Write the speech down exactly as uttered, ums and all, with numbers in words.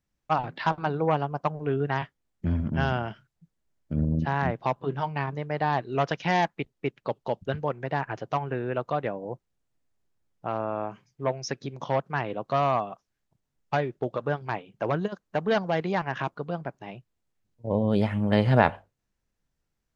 ก็ถ้ามันรั่วแล้วมันต้องรื้อนะอืมอืเออมอืใช่มพอพื้นห้องน้ำนี่ไม่ได้เราจะแค่ปิดปิดกบกบด้านบนไม่ได้อาจจะต้องรื้อแล้วก็เดี๋ยวเอ่อลงสกิมโค้ดใหม่แล้วก็ค่อยปูกระเบื้องใหม่แต่ว่าเลือกกระเบื้องไว้ได้ยังนะครับกระเบื้องแบบไหนโอ้ยังเลยถ้าแบบ